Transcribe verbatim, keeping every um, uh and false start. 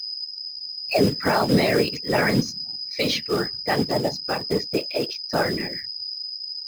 En Proud Mary, Lawrence Fishburne canta las partes de Ike Turner.